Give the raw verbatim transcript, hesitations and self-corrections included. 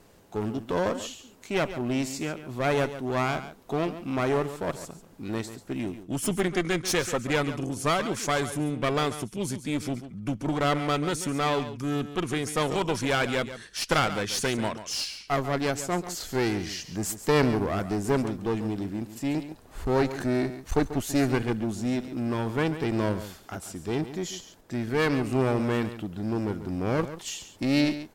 condutores, que a polícia vai atuar com maior força neste período. O superintendente-chefe Adriano do Rosário faz um balanço positivo do Programa Nacional de Prevenção Rodoviária Estradas Sem Mortes. A avaliação que se fez de setembro a dezembro de dois mil e vinte e cinco foi que foi possível reduzir noventa e nove acidentes, tivemos um aumento de número de mortes e